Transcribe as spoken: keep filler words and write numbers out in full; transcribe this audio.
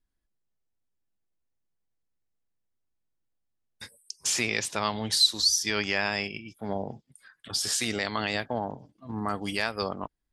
Sí, estaba muy sucio ya y como, no sé si le llaman allá como magullado, ¿no?